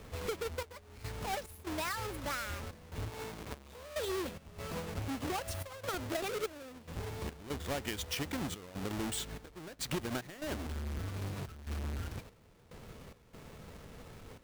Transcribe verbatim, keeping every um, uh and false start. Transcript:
Or smells bad. Hey! What's from a vendor? Looks like his chickens are on the loose. Let's give him a hand.